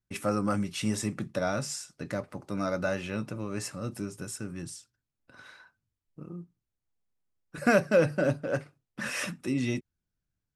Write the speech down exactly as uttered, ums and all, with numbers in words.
A gente faz uma marmitinha, sempre traz. Daqui a pouco tá na hora da janta, vou ver se ela trouxe dessa vez. Tem jeito.